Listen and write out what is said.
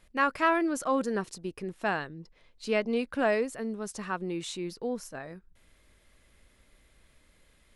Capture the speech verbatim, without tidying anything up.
Now Karen was old enough to be confirmed. She had new clothes and was to have new shoes also.